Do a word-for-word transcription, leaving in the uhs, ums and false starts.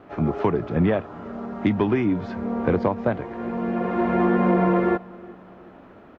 from the footage, and yet he believes that it's authentic.